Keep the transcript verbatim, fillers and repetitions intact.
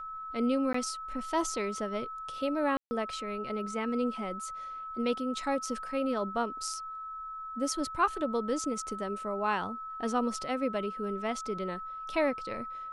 and numerous professors of it came around lecturing and examining heads and making charts of cranial bumps. This was profitable business to them for a while, as almost everybody who invested in a character